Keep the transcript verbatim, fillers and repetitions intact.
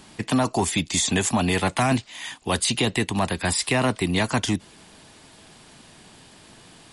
entina covid dix-neuf maneran-tany. Ho antsika teto Madagasikara dia niakatra